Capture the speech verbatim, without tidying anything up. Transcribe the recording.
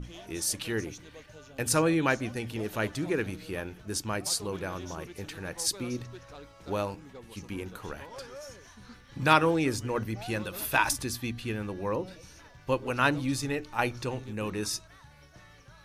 is security. And some of you might be thinking, if I do get a V P N, this might slow down my internet speed. Well, you'd be incorrect. Not only is NordVPN the fastest V P N in the world, but when I'm using it, I don't notice